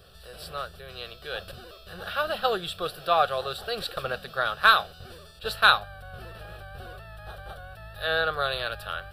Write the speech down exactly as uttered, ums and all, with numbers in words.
It's not doing you any good. And how the hell are you supposed to dodge all those things coming at the ground? How? Just how? And I'm running out of time.